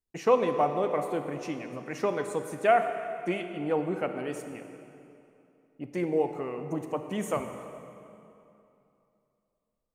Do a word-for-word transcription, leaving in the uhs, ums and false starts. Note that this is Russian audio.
Запрещенные по одной простой причине. В запрещенных соцсетях ты имел выход на весь мир. И ты мог быть подписан